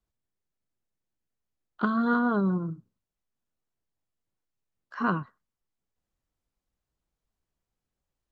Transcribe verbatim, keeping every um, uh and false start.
อ่าค่ะ